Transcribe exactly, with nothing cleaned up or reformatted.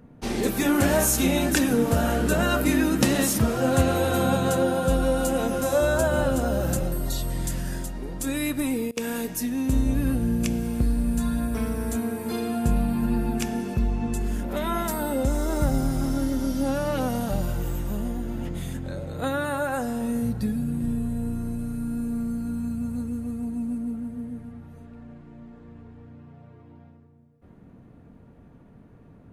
If you're asking, do I love you this much? Baby, I do.